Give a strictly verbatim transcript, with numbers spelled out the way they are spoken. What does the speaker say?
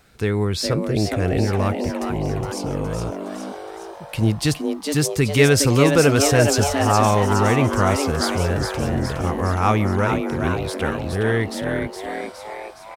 there was there something kind of interlocked between them. So, uh, can you just, can you just just to just give us a little bit of a sense of how the writing process went, and, uh, or how you write? When you start lyrics, or